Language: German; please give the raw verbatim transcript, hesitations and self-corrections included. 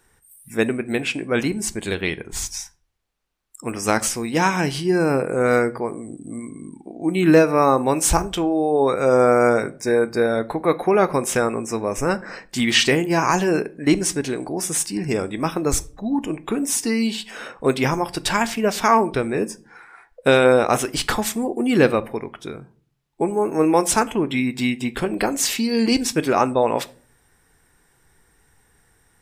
wenn du mit Menschen über Lebensmittel redest und du sagst so, ja, hier, äh, Unilever, Monsanto, äh, der, der Coca-Cola-Konzern und sowas, ne? Die stellen ja alle Lebensmittel im großen Stil her und die machen das gut und günstig und die haben auch total viel Erfahrung damit. Äh, also ich kaufe nur Unilever-Produkte. Und, und Monsanto, die, die, die können ganz viel Lebensmittel anbauen auf